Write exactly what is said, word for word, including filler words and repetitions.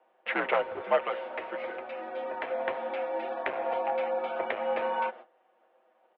For your time. My pleasure. Appreciate it.